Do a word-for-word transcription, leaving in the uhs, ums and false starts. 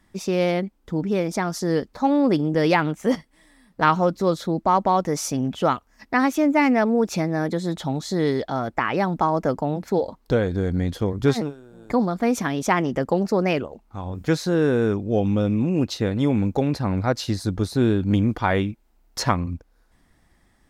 这些图片像是通灵的样子，然后做出包包的形状。那他现在呢，目前呢就是从事呃打样包的工作。对对，没错，就是跟我们分享一下你的工作内容。好，就是我们目前，因为我们工厂它其实不是名牌厂，